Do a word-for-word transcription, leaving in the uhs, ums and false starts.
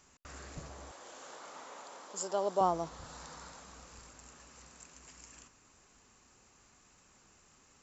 задолбала